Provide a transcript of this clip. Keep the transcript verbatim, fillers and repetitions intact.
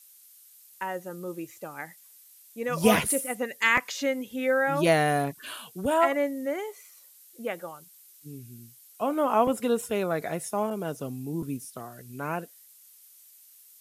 as a movie star, you know, yes. or just as an action hero. Yeah. Well, and in this, yeah, go on. Mm-hmm. Oh no, I was gonna say like I saw him as a movie star, not